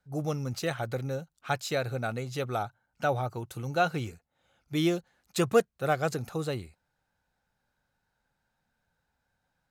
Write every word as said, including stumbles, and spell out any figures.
गुबुन मोनसे हादोरनो हाथियार होनानै जेब्ला दावहाखौ थुलुंगा होयो, बेयो जोबोद रागा जोंथाव जायो!